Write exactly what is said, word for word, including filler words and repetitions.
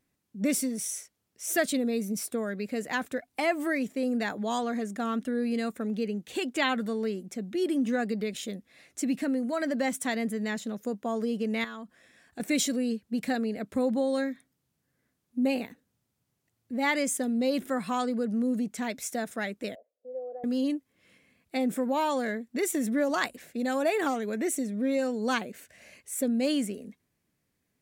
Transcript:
this is such an amazing story because after everything that Waller has gone through, you know, from getting kicked out of the league to beating drug addiction to becoming one of the best tight ends in the National Football League and now officially becoming a Pro Bowler, man, that is some made-for-Hollywood movie type stuff right there. You know what I mean? And for Waller, this is real life. You know, it ain't Hollywood. This is real life. It's amazing.